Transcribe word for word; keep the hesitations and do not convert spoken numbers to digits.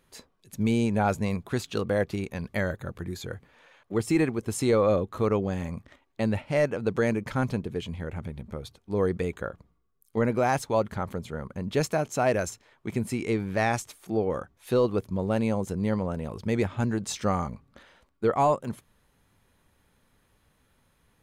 It's me, Nazanin, Chris Giliberti, and Eric, our producer. We're seated with the C O O, Koda Wang, and the head of the branded content division here at Huffington Post, Lori Baker. We're in a glass-walled conference room, and just outside us, we can see a vast floor filled with millennials and near-millennials, maybe a hundred strong. They're all in